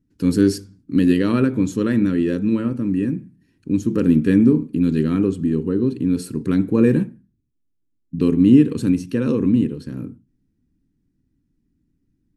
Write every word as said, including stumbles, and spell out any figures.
Entonces me llegaba la consola en Navidad nueva también, un Super Nintendo, y nos llegaban los videojuegos. ¿Y nuestro plan cuál era? Dormir, o sea, ni siquiera dormir, o sea,